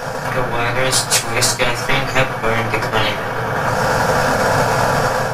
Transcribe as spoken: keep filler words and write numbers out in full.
The Wagner's choice Katharine Hepburn declined.